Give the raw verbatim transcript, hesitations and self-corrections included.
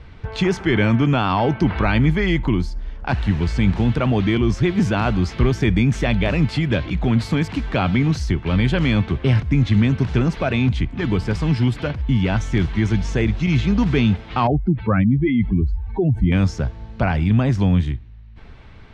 Te esperando na Auto Prime Veículos. Aqui você encontra modelos revisados, procedência garantida e condições que cabem no seu planejamento. É atendimento transparente, negociação justa e a certeza de sair dirigindo bem. Auto Prime Veículos. Confiança para ir mais longe.